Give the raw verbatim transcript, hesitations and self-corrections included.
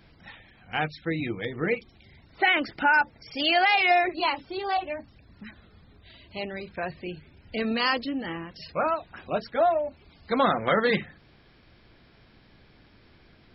That's for you, Avery. Thanks, Pop. See you later. Yeah, see you later. Henry Fussy. Imagine that. Well, let's go. Come on, Lurvy.